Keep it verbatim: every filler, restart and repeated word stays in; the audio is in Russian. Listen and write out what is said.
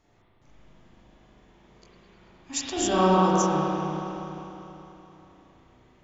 а что жаловаться